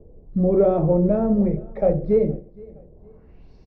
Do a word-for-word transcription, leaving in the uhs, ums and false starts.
muraho namwe kage